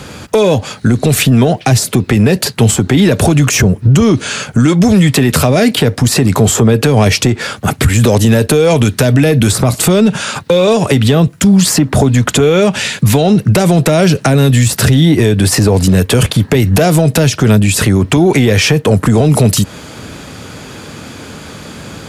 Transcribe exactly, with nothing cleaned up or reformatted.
Or, le confinement a stoppé net dans ce pays la production. Deux, le boom du télétravail qui a poussé les consommateurs à acheter ben, plus d'ordinateurs, de tablettes, de smartphones. Or, eh bien, tous ces producteurs vendent davantage à l'industrie de ces ordinateurs qui payent davantage que l'industrie auto et achètent en plus grande quantité.